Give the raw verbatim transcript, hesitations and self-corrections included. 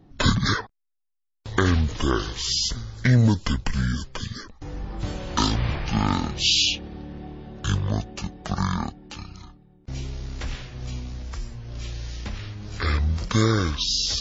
МТС. Имате приятели. МТС. Имате приятели. МТС.